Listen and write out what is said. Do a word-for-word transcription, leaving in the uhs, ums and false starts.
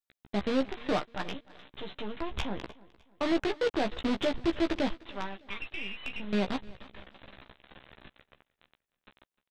Nothing of the sort, Bunny. Just do as I tell you. Only bring the gloves to me just before the guests arrive. After you, Henrietta.